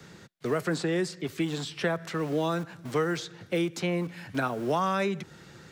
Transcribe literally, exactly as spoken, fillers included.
The reference is Ephesians chapter one, verse eighteen. Now, why do